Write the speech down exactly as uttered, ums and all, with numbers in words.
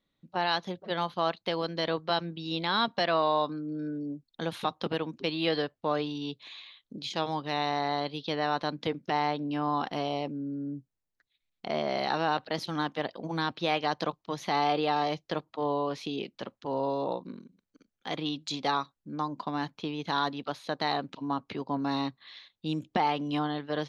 Imparato il pianoforte quando ero bambina, però mh, l'ho fatto per un periodo e poi diciamo che richiedeva tanto impegno e mh, eh, aveva preso una, per- una piega troppo seria e troppo, sì, troppo mh, rigida, non come attività di passatempo, ma più come impegno nel vero